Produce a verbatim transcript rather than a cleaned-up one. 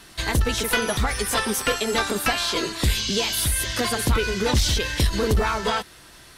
I speak shit from the heart, it's like I'm spitting a confession. Yes, cause I'm spitting real shit when rah rah